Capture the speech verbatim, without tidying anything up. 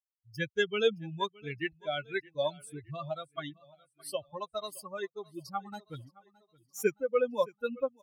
ଯେତେବେଳେ ମୁଁ ମୋ କ୍ରେଡିଟ୍ କାର୍ଡରେ କମ୍ ସୁଧ ହାର ପାଇଁ ସଫଳତାର ସହ ଏକ ବୁଝାମଣା କଲି, ସେତେବେଳେ ମୁଁ ଅତ୍ୟନ୍ତ